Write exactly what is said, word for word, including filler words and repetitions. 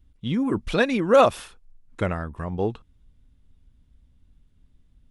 "You were plenty rough," Gunnar grumbled.